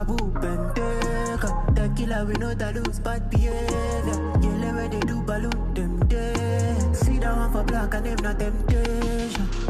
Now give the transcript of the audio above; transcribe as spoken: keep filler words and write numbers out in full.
Tequila, we know that lose bad behavior. You let where they do balloon them day. See that one for black and them not temptation.